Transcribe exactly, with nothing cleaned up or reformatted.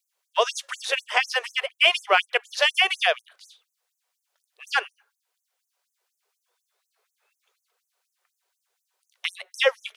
Well, this president hasn't had any right to present any evidence. None. And every